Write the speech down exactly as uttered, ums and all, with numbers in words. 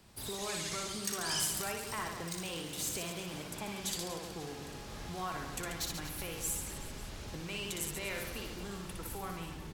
Floor and broken glass right at the mage standing in a ten-inch whirlpool. Water drenched my face. The mage's bare feet loomed before me.